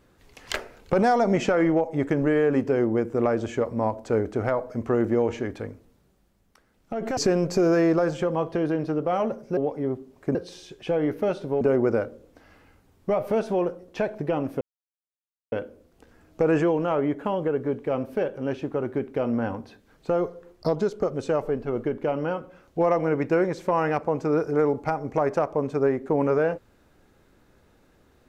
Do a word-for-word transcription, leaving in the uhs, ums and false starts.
But now let me show you what you can really do with the LaserShot Mark two to help improve your shooting. Okay, it's into the LaserShot Mark two is into the barrel. What you can let's show you first of all what to do with it. Right, first of all, check the gun fit. But as you all know, you can't get a good gun fit unless you've got a good gun mount. So I'll just put myself into a good gun mount. What I'm going to be doing is firing up onto the little pattern plate up onto the corner there.